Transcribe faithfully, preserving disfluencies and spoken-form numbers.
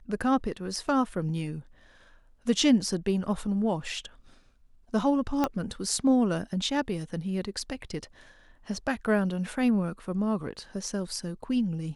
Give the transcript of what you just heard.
The carpet was far from new. The chintz had been often washed. The whole apartment was smaller and shabbier than he had expected, as background and framework for Margaret, herself so queenly.